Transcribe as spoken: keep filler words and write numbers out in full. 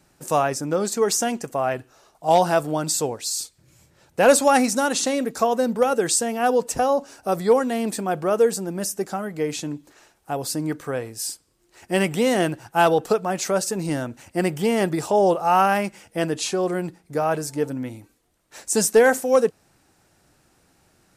and those who are sanctified all have one source. That is why he's not ashamed to call them brothers, saying, I will tell of your name to my brothers in the midst of the congregation. I will sing your praise. And again, I will put my trust in him. And again, behold, I and the children God has given me. Since therefore the